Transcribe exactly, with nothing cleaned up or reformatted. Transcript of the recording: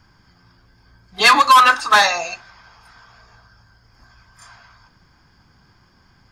Yeah, we're going to play.